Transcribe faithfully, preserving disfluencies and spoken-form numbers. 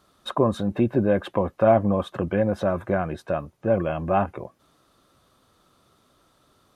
Es consentite de exportar nostre benes a Afghanistan, per le embargo.